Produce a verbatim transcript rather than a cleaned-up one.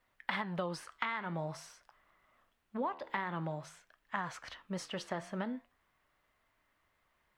And those animals." "What animals?" asked Mister Sesamon.